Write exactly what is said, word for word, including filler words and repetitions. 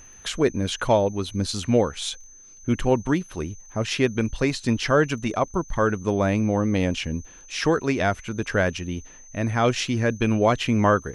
next witness called was Missus Morse, who told briefly how she had been placed in charge of the upper part of the Langmore mansion shortly after the tragedy and how she had been watching Margaret